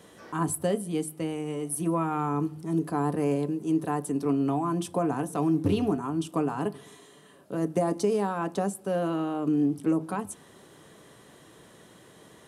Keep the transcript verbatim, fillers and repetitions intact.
Astăzi este ziua în care intrați într-un nou an școlar sau în primul an școlar. De aceea această locație